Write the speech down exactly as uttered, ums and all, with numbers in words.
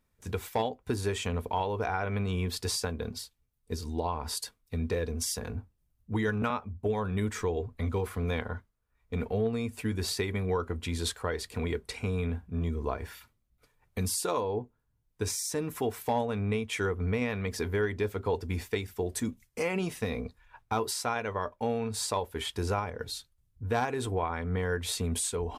The default position of all of Adam and Eve's descendants is lost and dead in sin. We are not born neutral and go from there. And only through the saving work of Jesus Christ can we obtain new life. And so, the sinful fallen nature of man makes it very difficult to be faithful to anything outside of our own selfish desires. That is why marriage seems so